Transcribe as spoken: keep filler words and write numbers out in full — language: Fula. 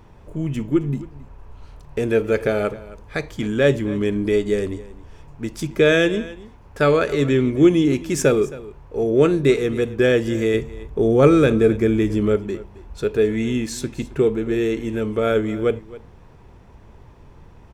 kuuji goɗɗi e nder Dakar hakkillaji mumen ndeƴani ɓe cikkani tawa eɓe goni e kisal wonde e beddaji he walla nder galleji mabɓe so tawi sukittoɓe ɓe ina mbawi wadde